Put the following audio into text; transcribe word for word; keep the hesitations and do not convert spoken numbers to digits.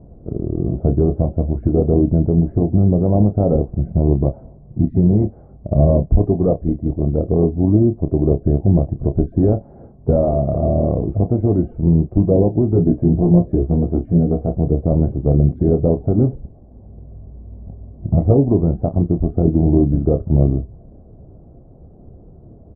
საჯარო სამსახურში გადავიდნენ და მუშაობდნენ, მაგრამ ამას არ აქვს მნიშვნელობა. ისინი ფოტოგრაფიით იყვნენ დაკავებული, ფოტოგრაფია იყო მათი პროფესია და შეთაშორის თუ დავაკვირდებით ინფორმაციას, რომელსაც შინაგან საქმეთა სამინისტრო ძალიან მწირად ავრცელებს, არ საუბრობენ სახელმწიფო საიდუმლოების გათქმაზე.